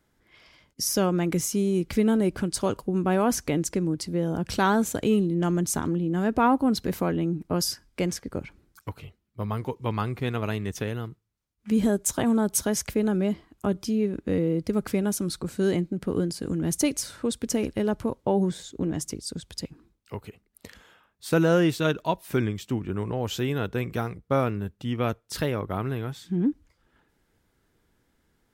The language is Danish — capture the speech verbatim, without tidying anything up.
Så man kan sige, at kvinderne i kontrolgruppen var jo også ganske motiverede og klarede sig egentlig, når man sammenligner med baggrundsbefolkningen, også ganske godt. Okay. Hvor mange, hvor mange kvinder var der egentlig tale om? Vi havde tre hundrede og tres kvinder med, og de, øh, det var kvinder, som skulle føde enten på Odense Universitetshospital eller på Aarhus Universitetshospital. Okay. Så lavede I så et opfølgningsstudie nogle år senere, dengang børnene de var tre år gamle, ikke også? Mm.